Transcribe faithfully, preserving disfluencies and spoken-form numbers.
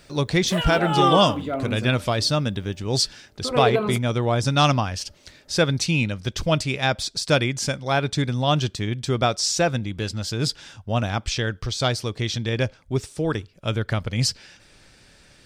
Location patterns alone could identify some individuals, despite being otherwise anonymized. seventeen of the twenty apps studied sent latitude and longitude to about seventy businesses. One app shared precise location data with forty other companies.